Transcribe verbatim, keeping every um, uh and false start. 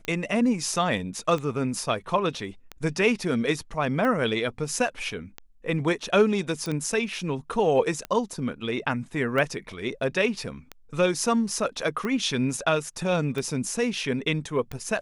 In any science other than psychology, the datum is primarily a perception, in which only the sensational core is ultimately and theoretically a datum, though some such accretions as turn the sensation into a perception